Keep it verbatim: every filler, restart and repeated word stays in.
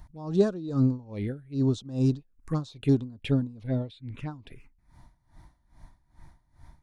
While yet a young lawyer, he was made prosecuting attorney of Harrison County.